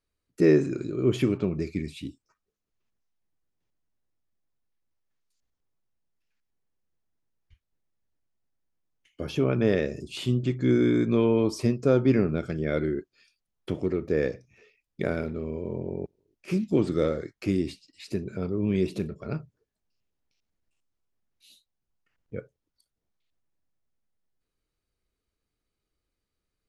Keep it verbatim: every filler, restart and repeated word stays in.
で、お仕事もできるし。場所はね、新宿のセンタービルの中にあるところで、あの、キンコーズが経営し、してん、あの運営してるのかな。いや、